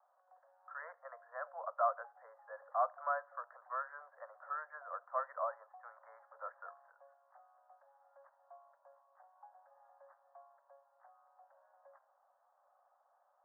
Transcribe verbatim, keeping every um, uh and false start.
Create an example About Us page that is optimized for conversions and encourages our target audience to engage with our services.